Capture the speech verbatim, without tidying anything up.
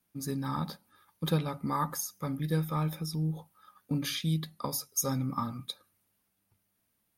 Im Senat unterlag Marx beim Wiederwahlversuch und schied aus seinem Amt.